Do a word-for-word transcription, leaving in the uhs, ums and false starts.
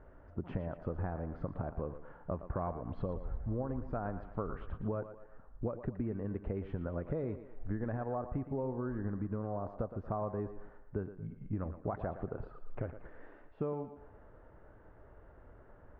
the chance of having some type of, of problem. So warning signs first. What what could be an indication that, like, hey, if you're going to have a lot of people over, you're going to be doing a lot of stuff this holidays, the, you know, watch out for this. Okay. So